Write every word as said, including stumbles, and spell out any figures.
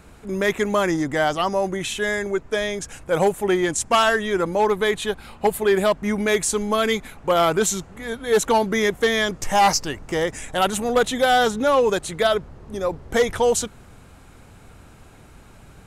making money, you guys. I'm gonna be sharing with things that hopefully inspire you, to motivate you, hopefully to help you make some money. But uh, this is, it's gonna be fantastic, okay? And I just want to let you guys know that you got to, you know, pay close attention.